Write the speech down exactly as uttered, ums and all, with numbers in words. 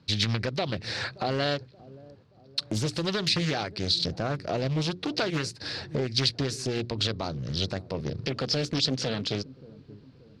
siedzimy, gadamy, ale zastanawiam się jak jeszcze, tak? Ale może tutaj jest gdzieś pies pogrzebany, że tak powiem. Tylko co jest naszym celem? Czy